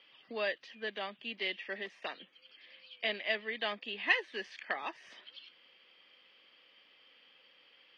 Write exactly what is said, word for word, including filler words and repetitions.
what the donkey did for his son. And every donkey has this cross.